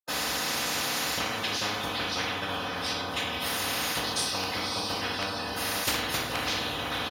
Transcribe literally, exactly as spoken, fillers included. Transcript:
Czasami potem zaginęła, nie zostało tylko opowiadanie.